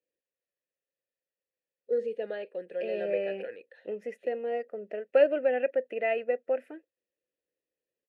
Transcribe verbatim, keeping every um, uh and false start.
Un sistema de control en la Eh, mecatrónica. un Sí. sistema de control. ¿Puedes volver a repetir A y B, porfa?